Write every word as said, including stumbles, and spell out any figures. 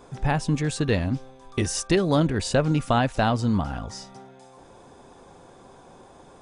The passenger sedan is still under seventy-five thousand miles.